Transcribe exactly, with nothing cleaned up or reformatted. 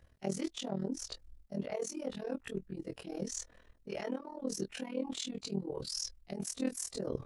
As it chanced, and as he had hoped would be the case, the animal was a trained shooting horse, and stood still,